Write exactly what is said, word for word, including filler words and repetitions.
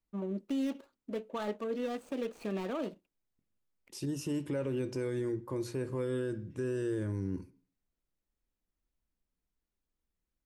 un tip de cuál podrías seleccionar hoy. Sí, sí, claro, yo te doy un consejo de, de, mm,